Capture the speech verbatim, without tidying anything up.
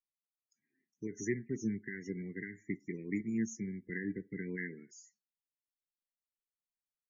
L'exemple és un cas on el gràfic i la línia són un parell de paral·leles.